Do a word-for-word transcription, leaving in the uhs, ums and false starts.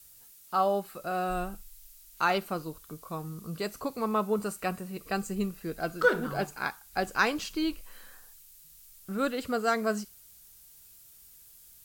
auf äh, Eifersucht gekommen. Und jetzt gucken wir mal, wo uns das Ganze, Ganze hinführt. Also genau. gut, als, als Einstieg würde ich mal sagen, was ich